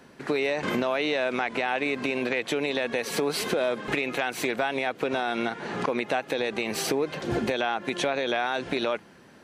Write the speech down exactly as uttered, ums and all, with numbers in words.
Noi, maghiarii din regiunile de sus, prin Transilvania până în comitatele din sud, de la picioarele Alpilor.